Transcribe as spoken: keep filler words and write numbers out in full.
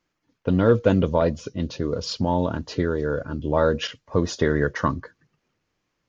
The nerve then divides into a small anterior and large posterior trunk.